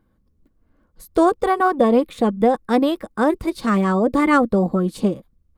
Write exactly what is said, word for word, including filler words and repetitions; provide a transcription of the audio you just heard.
સ્તોત્રનો દરેક શબ્દ અનેક અર્થછાયાઓ ધરાવતો હોય છે.